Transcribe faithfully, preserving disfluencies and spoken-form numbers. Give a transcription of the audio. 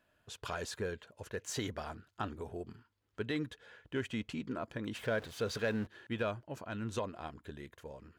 Das Preisgeld auf der C-Bahn angehoben. Bedingt durch die Tidenabhängigkeit ist das Rennen wieder auf einen Sonnabend gelegt worden.